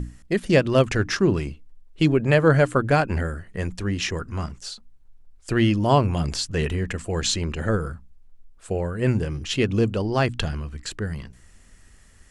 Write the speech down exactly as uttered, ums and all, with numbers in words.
If he had loved her truly, he would never have forgotten her in three short months. Three long months they had heretofore seemed to her, for in them she had lived a lifetime of experience.